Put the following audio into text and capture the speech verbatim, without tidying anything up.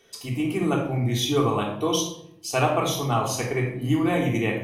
Qui tinguin la condició de lectors serà personal secret lliure i directe.